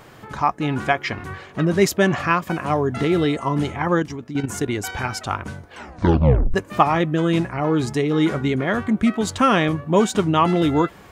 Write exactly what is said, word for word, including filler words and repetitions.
caught the infection, and that they spend half an hour daily on the average with the insidious pastime. That five million hours daily of the American people's time, most of nominally working